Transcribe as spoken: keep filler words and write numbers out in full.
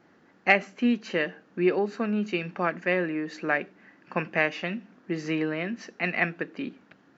As teacher, we also need to impart values like compassion, resilience, and empathy.